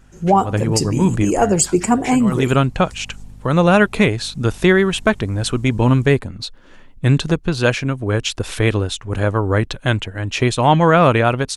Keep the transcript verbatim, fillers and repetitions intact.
want them to be, the others become angry. Or leave it untouched. For in the latter case, the theory respecting this would be bonum vacans, into the possession of which the fatalist would have a right to enter and chase all morality out of its